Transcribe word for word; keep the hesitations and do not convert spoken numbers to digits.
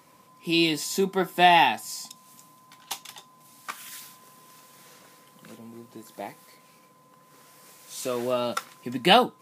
He is super fast. I'm gonna move this back. So, uh, here we go.